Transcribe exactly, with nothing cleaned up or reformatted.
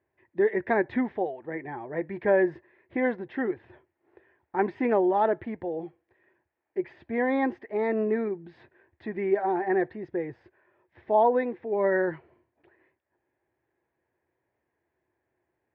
there, it's kind of twofold right now, right? Because here's the truth. I'm seeing a lot of people, experienced and noobs to the uh, N F T space, falling for